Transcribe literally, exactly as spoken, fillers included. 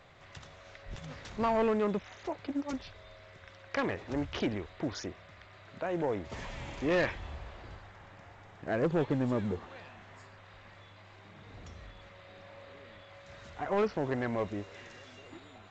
Now I'm only on the fucking dodge. Come here, let me kill you, pussy. Die boy. Yeah. Are fucking them up though. I always fucking them up.